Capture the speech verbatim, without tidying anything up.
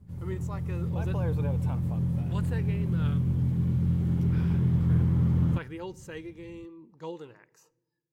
I mean, it's like a... My players would have a ton of fun with that. What's that game? Um, it's like the old Sega game, Golden Axe.